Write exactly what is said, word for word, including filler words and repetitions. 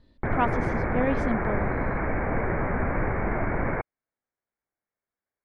The process is very simple.